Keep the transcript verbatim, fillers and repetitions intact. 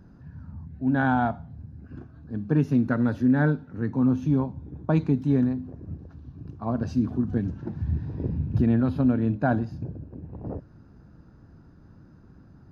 Una empresa internacional reconoció, país que tiene, ahora sí, disculpen quienes no son orientales,